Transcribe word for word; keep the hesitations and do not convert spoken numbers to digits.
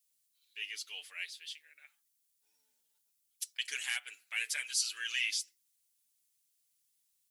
Biggest goal for ice fishing right now. It could happen by the time this is released.